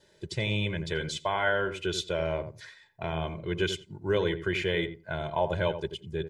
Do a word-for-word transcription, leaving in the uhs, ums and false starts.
the team and to Inspire. Just uh, um, we just really appreciate uh, all the help that, that